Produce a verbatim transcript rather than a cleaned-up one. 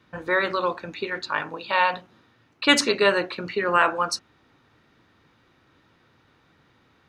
very little computer time. We had, kids could go to the computer lab once